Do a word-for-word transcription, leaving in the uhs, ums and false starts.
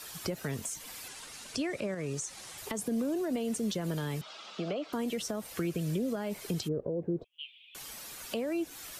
difference. Dear Aries, as the moon remains in Gemini, you may find yourself breathing new life into your old routine. Aries,